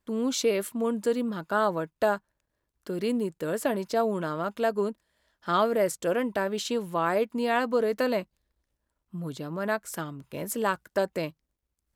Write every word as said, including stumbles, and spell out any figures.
तूं शेफ म्हूण जरी म्हाका आवडटा, तरी नितळसाणीच्या उणावाक लागून हांव रॅस्टॉरंटाविशीं वायट नियाळ बरयतलें. म्हज्या मनाक सामकेंच लागता तें.